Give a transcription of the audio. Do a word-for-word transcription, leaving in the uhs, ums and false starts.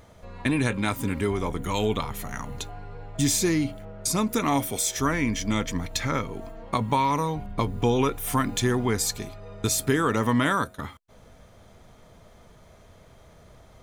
And it had nothing to do with all the gold I found. You see, something awful strange nudged my toe. A bottle of Bulleit Frontier whiskey, the spirit of America.